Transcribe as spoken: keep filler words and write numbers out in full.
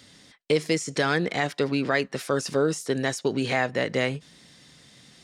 If it's done after we write the first verse, then that's what we have that day.